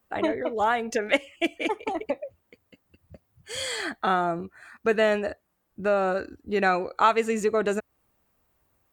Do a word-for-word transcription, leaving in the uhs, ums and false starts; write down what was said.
I know you're lying to me. um, but then the, you know, obviously Zuko doesn't